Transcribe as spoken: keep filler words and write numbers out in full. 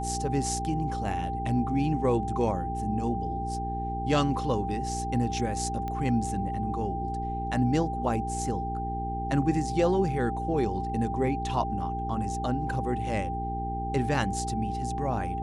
midst of his skin-clad and green-robed guards and nobles, young Clovis, in a dress of crimson and gold and milk-white silk, and with his yellow hair coiled in a great topknot on his uncovered head, advanced to meet his bride.